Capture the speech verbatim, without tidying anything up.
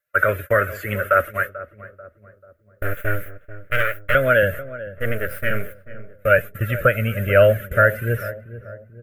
Like I was a part of the scene at that point. I don't want to, didn't mean to assume, but did you play any N D L prior to this?